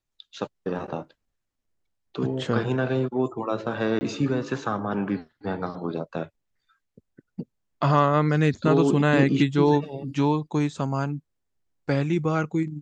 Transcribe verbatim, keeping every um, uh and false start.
सबसे ज्यादा। तो अच्छा। कहीं ना कहीं वो थोड़ा सा है, इसी वजह से सामान भी महंगा हो जाता है। हाँ, मैंने इतना तो तो सुना ये है कि जो इश्यूज है। जो कोई सामान पहली बार कोई